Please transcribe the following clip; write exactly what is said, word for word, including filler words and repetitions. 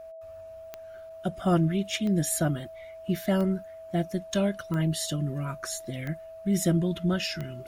Upon reaching the summit he found that the dark limestone rocks there resembled mushrooms.